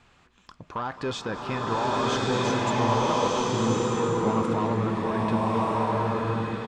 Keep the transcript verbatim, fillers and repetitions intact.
A practice that can draw us closer to one. Want to follow it according to the